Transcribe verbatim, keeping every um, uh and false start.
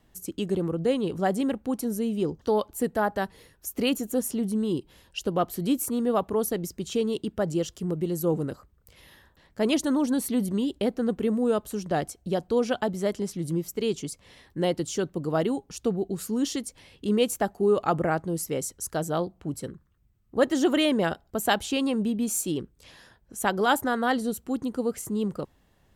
Игорем Рудени Владимир Путин заявил, что, цитата, «встретиться с людьми, чтобы обсудить с ними вопросы обеспечения и поддержки мобилизованных». Конечно, нужно с людьми это напрямую обсуждать. Я тоже обязательно с людьми встречусь. На этот счет поговорю, чтобы услышать, иметь такую обратную связь, сказал Путин. В это же время, по сообщениям би би си, согласно анализу спутниковых снимков,